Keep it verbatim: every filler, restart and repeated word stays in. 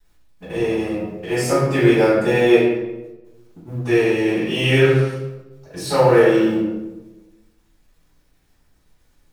Eh, esa actividad de, de ir sobre el